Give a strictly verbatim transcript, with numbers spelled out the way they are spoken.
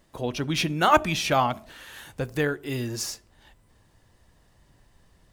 culture. We should not be shocked that there is